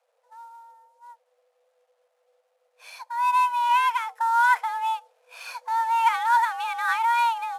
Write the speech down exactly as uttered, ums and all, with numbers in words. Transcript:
ไม่ได้มีแค่กับกูกับมีมีกับลูกกับเมียน้อยด้วยเองหนึ่ง